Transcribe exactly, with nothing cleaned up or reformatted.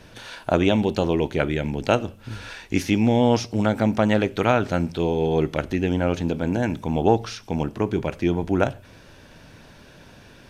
habían votado lo que habían votado. Hicimos una campaña electoral, tanto el Partido de Minaros Independent como Vox, como el propio Partido Popular,